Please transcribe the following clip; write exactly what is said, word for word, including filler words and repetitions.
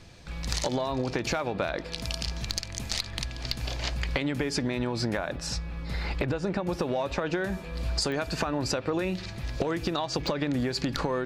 along with a travel bag and your basic manuals and guides. It doesn't come with a wall charger, so you have to find one separately, or you can also plug in the U S B cord